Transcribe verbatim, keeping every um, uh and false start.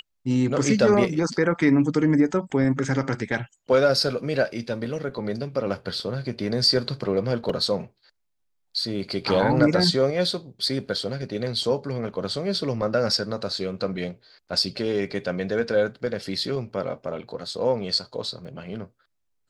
Y No, pues y sí, yo, también yo espero que en un futuro inmediato pueda empezar a practicar. puede hacerlo. Mira, y también lo recomiendan para las personas que tienen ciertos problemas del corazón. Sí, que, que Ah, hagan mira, natación y eso, sí, personas que tienen soplos en el corazón y eso los mandan a hacer natación también. Así que, que también debe traer beneficios para, para el corazón y esas cosas, me imagino.